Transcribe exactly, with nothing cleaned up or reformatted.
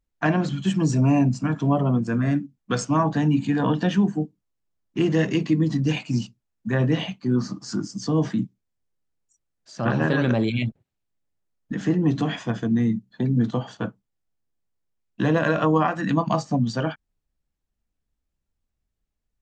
انا ما سمعتوش من زمان، سمعته مره من زمان، بسمعه تاني كده قلت اشوفه. ايه ده؟ ايه كميه الضحك دي؟ ده ضحك ص- ص- صافي. الصراحة فلا لا فيلم لا، مليان. ده فيلم تحفه فنيه، فيلم تحفه. لا لا لا، هو عادل امام اصلا بصراحه